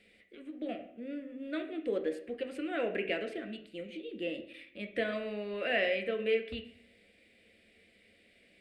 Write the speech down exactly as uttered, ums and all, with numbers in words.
Bom, não com todas, porque você não é obrigado a ser amiguinho de ninguém. Então, é, então meio que